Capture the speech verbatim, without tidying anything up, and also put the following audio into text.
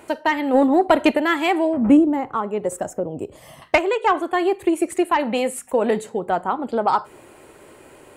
सकता है नोन हो, पर कितना है वो भी मैं आगे डिस्कस करूंगी। पहले क्या होता था, ये three sixty five days college होता था, मतलब आप